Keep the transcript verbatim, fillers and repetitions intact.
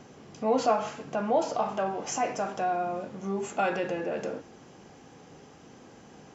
most of the most of the sides of the roof uh the the the the